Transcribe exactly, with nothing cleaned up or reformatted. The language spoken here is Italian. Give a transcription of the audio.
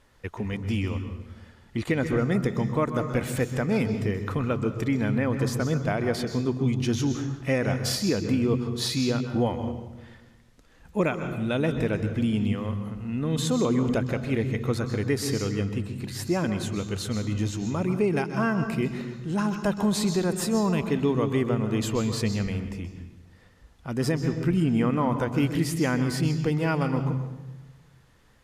è come Dio, il che naturalmente concorda perfettamente con la dottrina neotestamentaria secondo cui Gesù era sia Dio sia uomo. Ora, la lettera di Plinio non solo aiuta a capire che cosa credessero gli antichi cristiani sulla persona di Gesù, ma rivela anche l'alta considerazione che loro avevano dei suoi insegnamenti. Ad esempio, Plinio nota che i cristiani si impegnavano